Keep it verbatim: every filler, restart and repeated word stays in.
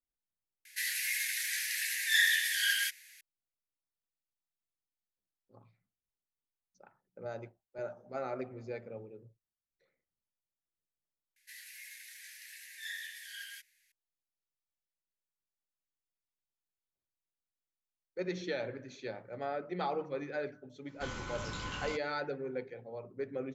صح. صح، بان عليك بان عليك مذاكر ابو رضا. بيت الشعر، بيت الشعر، ما دي معروفه، دي اتقالت خمسمية ألف مره، اي قاعده بقول لك الحوار ده، بيت ملوش